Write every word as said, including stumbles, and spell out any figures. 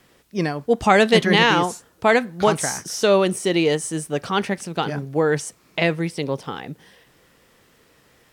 you know. Well, part of it now, part of contracts. What's so insidious is the contracts have gotten yeah. worse every single time.